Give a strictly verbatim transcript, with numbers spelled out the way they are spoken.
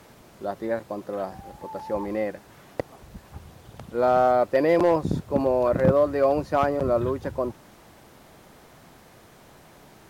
las tierras contra la explotación minera. La tenemos como alrededor de once años la lucha contra